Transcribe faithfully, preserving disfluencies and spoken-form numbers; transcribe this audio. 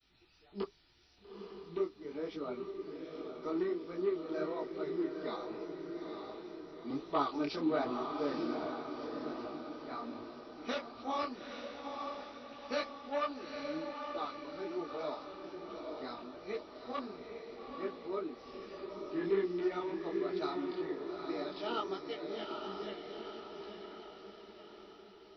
Đức như thếส่วนก็รีบไปรีบแล้วออกไปรีบจามมันปากมันสมแหวนเป็นจามเฮ็ดคนเฮ็ดคนปากมันไม่ถูกแล้วจามเฮ็ดคนเฮ็ดคนทีนี้เมียมันก็ประชามที่เดี๋ยวช้ามาเก็บเนี่ย